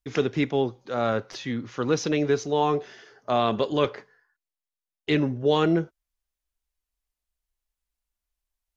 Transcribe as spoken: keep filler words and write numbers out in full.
for the people uh, to for listening this long. Uh, but look, in one